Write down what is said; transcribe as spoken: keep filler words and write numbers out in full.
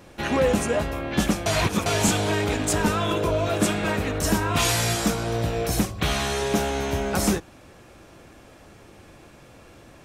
Crazy. Boys are back in town, boys are back in town. I said